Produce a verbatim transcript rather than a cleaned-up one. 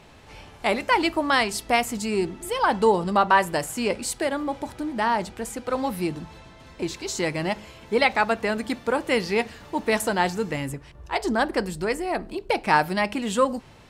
É, ele tá ali com uma espécie de zelador numa base da C I A, esperando uma oportunidade para ser promovido. Eis que chega, né? Ele acaba tendo que proteger o personagem do Denzel. A dinâmica dos dois é impecável, né? Aquele jogo